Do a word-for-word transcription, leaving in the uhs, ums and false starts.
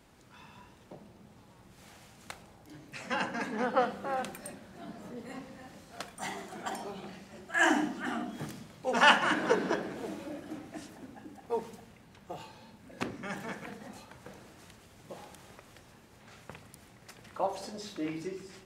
Coughs and sneezes,